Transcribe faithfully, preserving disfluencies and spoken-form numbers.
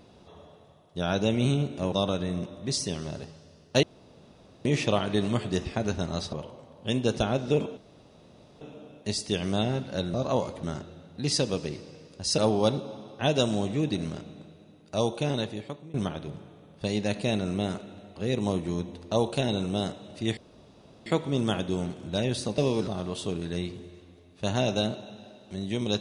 لعدمه أو ضرر باستعماله، أي يشرع للمحدث حدثا أصغر عند تعذر استعمال الماء أو أكمام لسببين: الأول عدم وجود الماء أو كان في حكم المعدوم، فإذا كان الماء غير موجود أو كان الماء في حكم المعدوم لا يستطيع الوصول إليه، فهذا من جملة